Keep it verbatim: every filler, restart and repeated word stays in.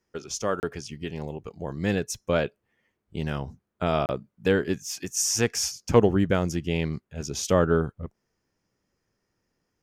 as a starter because you're getting a little bit more minutes. But, you know, uh, there it's it's six total rebounds a game as a starter.